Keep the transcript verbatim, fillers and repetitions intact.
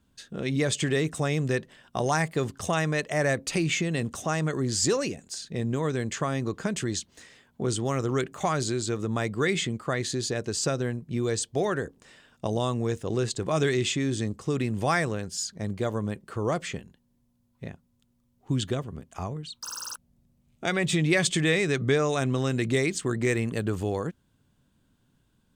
uh, yesterday claimed that a lack of climate adaptation and climate resilience in Northern Triangle countries was one of the root causes of the migration crisis at the southern U S border, along with a list of other issues, including violence and government corruption. Yeah. Whose government? Ours? I mentioned yesterday that Bill and Melinda Gates were getting a divorce.